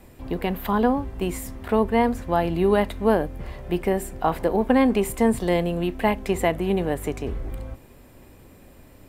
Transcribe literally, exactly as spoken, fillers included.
You can follow these programs while you are at work because of the open and distance learning we practice at the university.